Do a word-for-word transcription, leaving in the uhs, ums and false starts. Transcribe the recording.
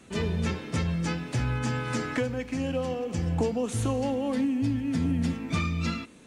Que me quieras como soy,